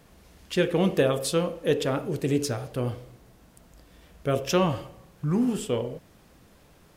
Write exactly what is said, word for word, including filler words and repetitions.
Circa un terzo è già utilizzato. Perciò l'uso